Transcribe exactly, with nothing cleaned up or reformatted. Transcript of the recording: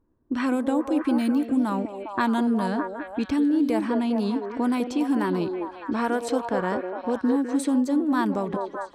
भारतआव फैफिन्नायनि उनाव आनन्दनो बिथांनि देरहानायनि गनायथि होनानै भारत सरकारआ पद्म भूषणजों मान बाउदों।